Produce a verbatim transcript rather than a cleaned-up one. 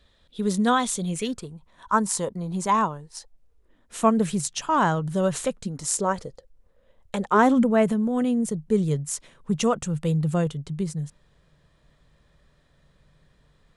He was nice in his eating, uncertain in his hours, fond of his child, though affecting to slight it, and idled away the mornings at billiards, which ought to have been devoted to business.